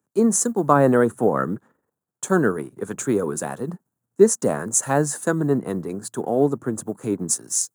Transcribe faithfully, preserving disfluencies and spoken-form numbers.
In simple binary form, ternary if a trio is added, this dance has feminine endings to all the principal cadences.